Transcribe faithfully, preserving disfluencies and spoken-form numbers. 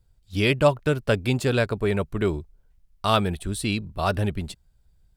ఏ doctor తగ్గించలేకపోయినప్పుడు ఆమెను చూసి బాధనిపించి.